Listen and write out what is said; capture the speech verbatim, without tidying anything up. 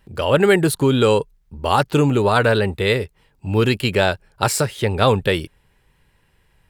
Government స్కూల్లో బాత్రూంలు వాడాలంటే మురికిగా, అసహ్యంగా ఉంటాయి.